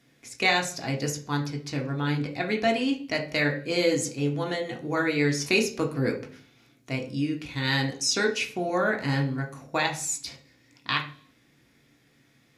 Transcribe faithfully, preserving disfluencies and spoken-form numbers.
Guest, I just wanted to remind everybody that there is a Woman Warriors Facebook group that you can search for and request